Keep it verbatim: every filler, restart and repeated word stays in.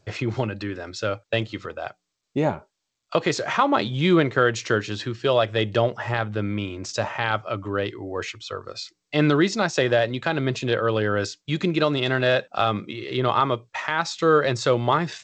if you want to do them. So thank you for that. Yeah. Okay, so how might you encourage churches who feel like they don't have the means to have a great worship service? And the reason I say that, and you kind of mentioned it earlier, is you can get on the internet. Um, you know, I'm a pastor, and so my